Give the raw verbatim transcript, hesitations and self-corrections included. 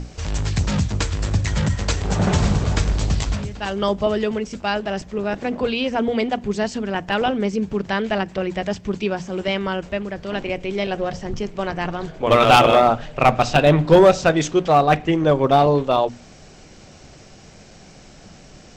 El nou pavelló municipal de l'Espluga de Francolí és el moment de posar sobre la taula el més important de l'actualitat esportiva. Saludem el Pep Morató, la Triatella i l'Eduard Sánchez. Bona tarda. Bona tarda. Repassarem com s'ha viscut l'acte inaugural del